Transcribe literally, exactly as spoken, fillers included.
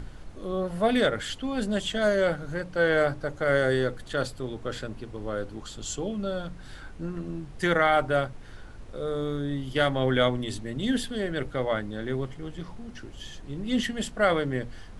Валера, што азначае гэтая такая, як часта ў Лукашэнкі бывае, двухсасоўная тырада? Я, маўляў, не змяніў свае меркаванне, але вот людзі хочуць. Іншымі справамі,